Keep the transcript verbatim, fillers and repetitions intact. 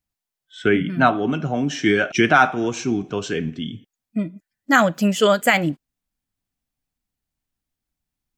所以、嗯、那我们同学绝大多数都是 M D。 嗯，那我听说在你